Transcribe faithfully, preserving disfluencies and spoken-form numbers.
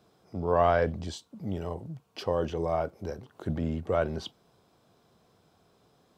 ride, just, you know, charge a lot, that could be riding this